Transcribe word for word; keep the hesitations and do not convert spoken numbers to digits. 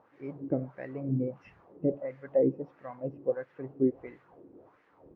In compelling niche that advertises promise products will fulfill.